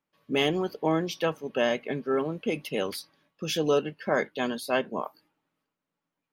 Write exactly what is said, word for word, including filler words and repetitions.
Man with orange duffel bag and girl in pigtails push a loaded cart down a sidewalk.